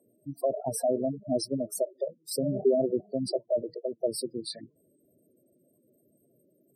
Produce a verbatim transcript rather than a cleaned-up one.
for asylum has been accepted, saying they are victims of political persecution.